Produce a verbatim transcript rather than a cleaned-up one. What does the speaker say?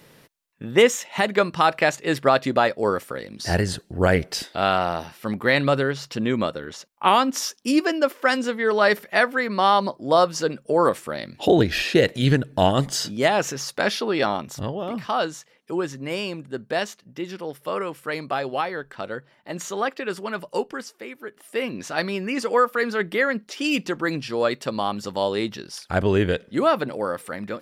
This HeadGum podcast is brought to you by Aura Frames. That is right. Uh, from grandmothers to new mothers, aunts, even the friends of your life, every mom loves an Aura Frame. Holy shit, even aunts? Yes, especially aunts. Oh, wow. Because it was named the best digital photo frame by Wirecutter and selected as one of Oprah's favorite things. I mean, these Aura Frames are guaranteed to bring joy to moms of all ages. I believe it. You have an Aura Frame, don't